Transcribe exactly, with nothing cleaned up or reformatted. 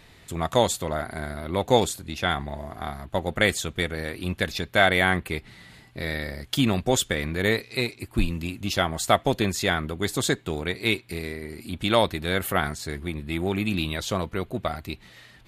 su una costola eh, low cost, diciamo, a poco prezzo per eh, intercettare anche eh, chi non può spendere, e, e quindi diciamo sta potenziando questo settore, e eh, i piloti dell'Air France, quindi dei voli di linea, sono preoccupati